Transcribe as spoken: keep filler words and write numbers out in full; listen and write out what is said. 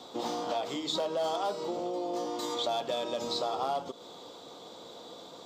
nahisala ako sa dalan sa ato